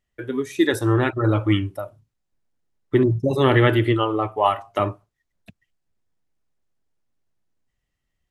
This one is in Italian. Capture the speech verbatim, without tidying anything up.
che deve uscire se non erro è la quinta. Quindi già sono arrivati fino alla quarta.